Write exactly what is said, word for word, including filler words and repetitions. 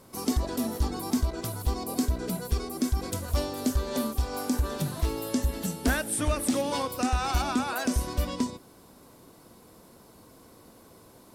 Pede suas contas.